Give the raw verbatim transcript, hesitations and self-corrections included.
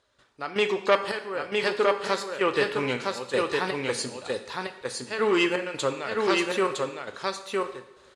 남미 국가 페루의 페드로 카스티오 대통령이 어제 탄핵됐습니다. 페루 의회는 전날 페루 카스티오 전날 카스티오